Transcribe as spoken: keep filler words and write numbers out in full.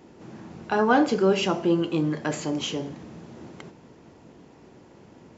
I want to go shopping in Asuncion